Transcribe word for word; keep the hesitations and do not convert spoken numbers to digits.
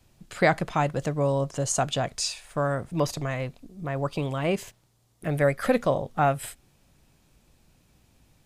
preoccupied with the role of the subject for most of my, my working life. I'm very critical of